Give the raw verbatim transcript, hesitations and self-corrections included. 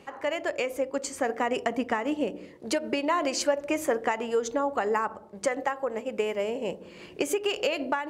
बात करें तो ऐसे कुछ सरकारी अधिकारी हैं जो बिना रिश्वत के सरकारी योजनाओं का लाभ जनता को नहीं दे रहे हैं। इसी की एक बात